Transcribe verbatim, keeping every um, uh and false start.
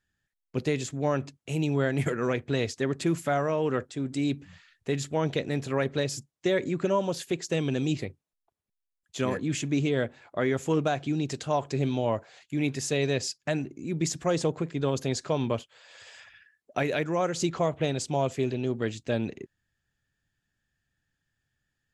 but they just weren't anywhere near the right place. They were too far out or too deep. They just weren't getting into the right places. There, you can almost fix them in a meeting. Do you know, yeah. you should be here, or your fullback, you need to talk to him more. You need to say this. And you'd be surprised how quickly those things come. But I, I'd rather see Cork playing a small field in Newbridge than